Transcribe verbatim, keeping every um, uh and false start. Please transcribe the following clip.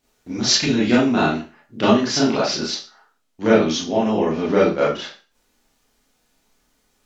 A muscular young man, donning sunglasses, rows one oar of a rowboat.